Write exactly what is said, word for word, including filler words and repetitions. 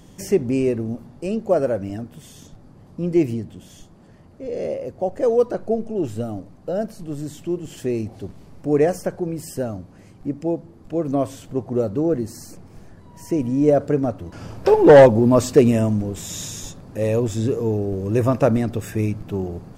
receberam enquadramentos indevidos. É, qualquer outra conclusão antes dos estudos feitos por esta comissão e por, por nossos procuradores seria prematuro. Então, logo nós tenhamos é, os, o levantamento feito